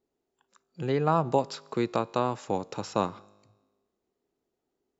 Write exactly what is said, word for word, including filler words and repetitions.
Layla bought Kueh Dadar For Thursa.